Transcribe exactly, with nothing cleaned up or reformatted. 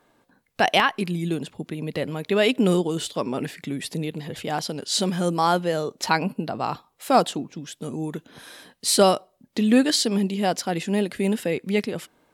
Der er et ligelønsproblem i Danmark. Det var ikke noget, rødstrømmerne fik løst i nitten halvfjerdserne, som havde meget været tanken, der var før to tusind og otte. Så det lykkedes simpelthen de her traditionelle kvindefag virkelig at